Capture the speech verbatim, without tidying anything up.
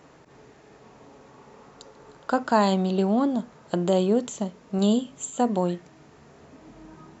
какая миллиона отдается ней с собой